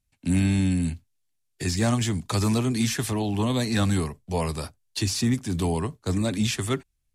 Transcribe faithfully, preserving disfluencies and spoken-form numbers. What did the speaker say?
Hmm. Ezgi Hanımcığım, kadınların iyi şoför olduğuna ben inanıyorum bu arada. Kesinlikle doğru. Kadınlar iyi şoför.